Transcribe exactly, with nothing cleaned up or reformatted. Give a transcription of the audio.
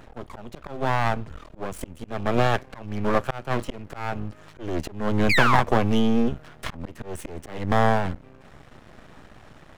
กฎของจักรวาลว่าสิ่งที่นำมาแลกต้องมีมูลค่าเท่าเทียมกันหรือจำนวนเงินต้องมากกว่านี้ทำให้เธอเสียใจมาก